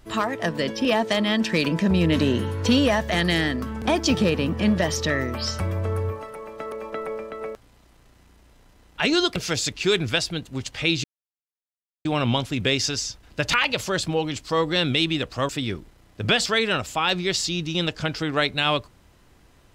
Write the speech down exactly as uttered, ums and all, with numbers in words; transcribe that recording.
Part of the T F N N trading community. T F N N, educating investors. Are you looking for a secured investment which pays you on a monthly basis? The Tiger First Mortgage Program may be the pro for you. The best rate on a five-year C D in the country right now,